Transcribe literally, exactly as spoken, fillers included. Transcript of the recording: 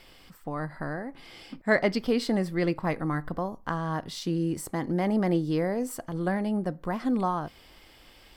for her. Her education is really quite remarkable. Uh, she spent many, many years learning the Brehon Law.